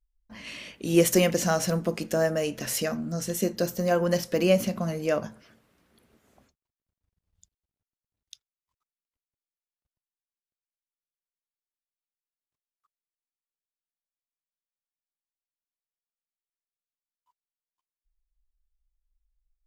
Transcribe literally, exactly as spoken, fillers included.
y estoy empezando a hacer un poquito de meditación. No sé si tú has tenido alguna experiencia con el yoga.